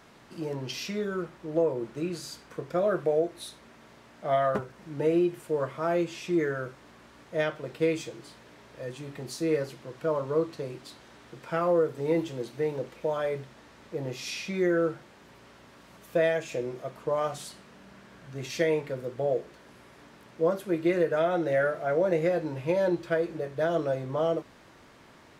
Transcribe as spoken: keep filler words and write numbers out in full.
in shear load. These propeller bolts are made for high shear applications. As you can see, as the propeller rotates, the power of the engine is being applied in a shear fashion across the shank of the bolt. Once we get it on there, I went ahead and hand tightened it down. Now you mount